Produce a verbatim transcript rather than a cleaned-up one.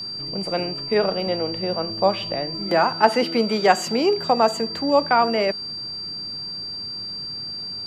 unseren Hörerinnen und Hörern vorstellen? Ja, also ich bin die Jasmin, komme aus dem Thurgau, Nähe